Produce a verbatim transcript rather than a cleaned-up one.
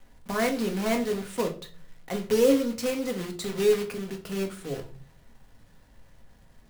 bind him hand and foot, and bear him tenderly to where he can be cared for.